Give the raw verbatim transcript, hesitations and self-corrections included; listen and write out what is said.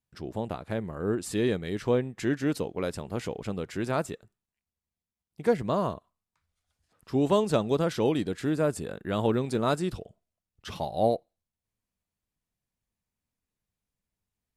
楚风打开门，鞋也没穿，直直走过来抢他手上的指甲剪。你干什么啊？楚风抢过他手里的指甲剪，然后扔进垃圾桶。吵！